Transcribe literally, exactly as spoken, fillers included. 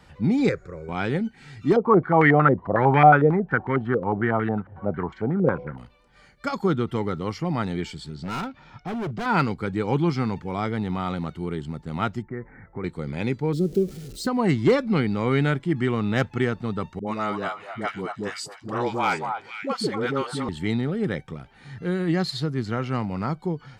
nije provaljen, iako je kao i onaj provaljeni također objavljen na društvenim mrežama. Kako je do toga došlo, manje više se zna, ali u danu kad je odloženo polaganje male mature iz matematike, koliko je meni poznato, samo je jednoj novinarki bilo neprijatno da ponavlja kako je tekst provaljen. Ja se gledalci izvinila i rekla, e, ja se sad izražavam onako